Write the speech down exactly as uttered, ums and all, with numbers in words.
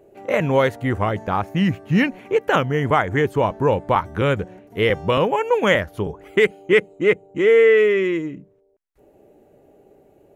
É nós que vai estar tá assistindo e também vai ver sua propaganda. É bom ou não é, só?